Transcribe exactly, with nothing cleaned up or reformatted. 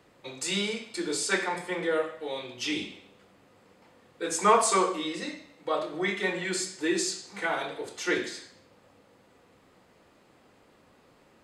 D to the second finger on G. That's not so easy, but we can use this kind of tricks.